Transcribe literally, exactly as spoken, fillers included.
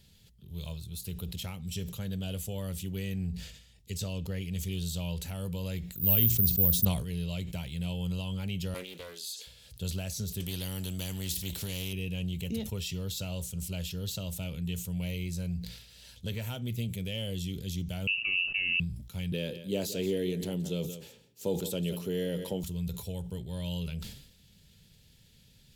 we'll, we'll stick with the championship kind of metaphor. If you win, it's all great, and if you lose, it's all terrible. Like, life in sports not really like that, you know. And along any journey, there's there's lessons to be learned and memories to be created, and you get yeah. to push yourself and flesh yourself out in different ways. And like, it had me thinking there as you as you bounce, kind of, yes, I hear you in terms of focused on your career, comfortable in the corporate world, and